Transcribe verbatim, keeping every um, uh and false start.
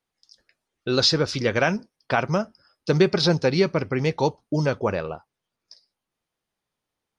La seva filla gran, Carme, també presentaria per primer cop una aquarel·la.